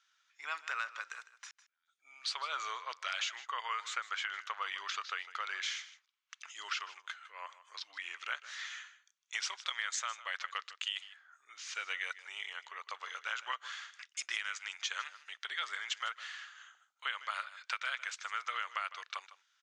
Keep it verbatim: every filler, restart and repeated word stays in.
Még nem telepedett. Szóval ez az adásunk, ahol szembesülünk tavalyi jóslatainkkal, és jósolunk az új évre. Én szoktam ilyen soundbite-okat kiszedegetni ilyenkor a tavalyi adásból. Idén ez nincsen, mégpedig azért nincs, mert olyan bá... tehát elkezdtem ezt, de olyan bátortam